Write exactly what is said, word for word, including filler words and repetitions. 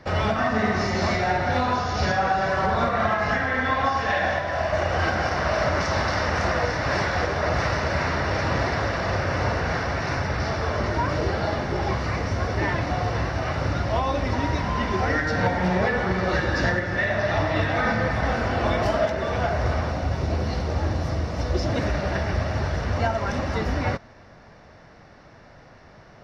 The other one, just